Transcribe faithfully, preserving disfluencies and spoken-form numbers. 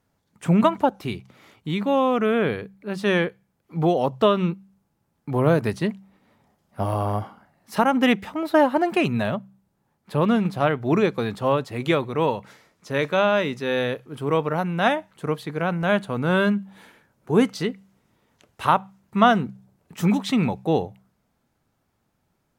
종강 파티 이거를 사실 뭐 어떤 뭐라 해야 되지? 어, 사람들이 평소에 하는 게 있나요? 저는 잘 모르겠거든요. 저 제 기억으로 제가 이제 졸업을 한 날, 졸업식을 한 날 저는 뭐 했지? 밥만 중국식 먹고